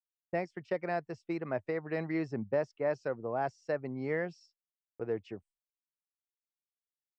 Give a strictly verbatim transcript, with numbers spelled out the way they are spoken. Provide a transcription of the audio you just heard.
Thanks for checking out this feed of my favorite interviews and best guests over the last seven years. Whether it's your